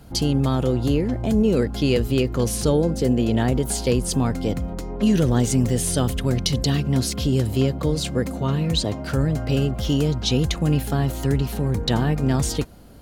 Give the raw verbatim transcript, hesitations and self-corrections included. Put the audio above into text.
Teen model year and newer Kia vehicles sold in the United States market. Utilizing this software to diagnose Kia vehicles requires a current paid Kia J twenty-five thirty-four diagnostic